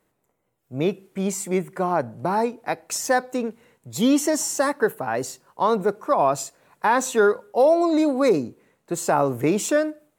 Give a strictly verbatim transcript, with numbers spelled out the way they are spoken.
Make peace with God by accepting Jesus' sacrifice on the cross as your only way to salvation